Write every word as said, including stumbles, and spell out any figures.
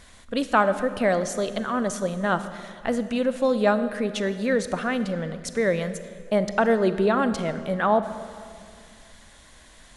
But he thought of her carelessly and honestly enough, as a beautiful young creature years behind him in experience, and utterly beyond him in all